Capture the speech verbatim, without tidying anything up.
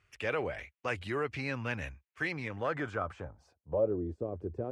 Getaway, like European linen, premium luggage options, buttery soft Italian.